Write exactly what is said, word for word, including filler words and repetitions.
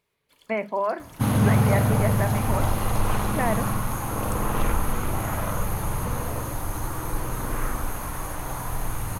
Mejor, la idea tuya está mejor. Claro.